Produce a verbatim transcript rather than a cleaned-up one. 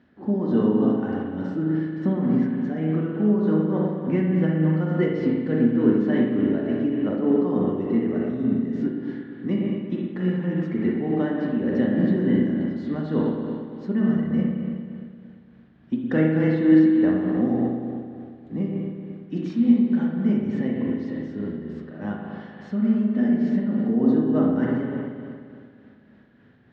工場があります。そのリサイクル工場の現在の数でしっかりとリサイクルができるかどうかを述べてればいいんです。ね、いっかい貼り付けて交換時期がじゃあにじゅうねんだったとしましょう。それまでね、いっかい回収してきたものをね、いちねんかんでリサイクルしたりするんですから、それに対しての工場が間に合う。